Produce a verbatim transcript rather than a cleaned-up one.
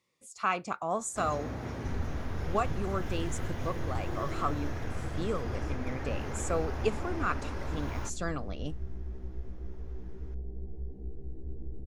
It's tied to also what your days could look like or how you could feel within your days. So if we're not talking externally,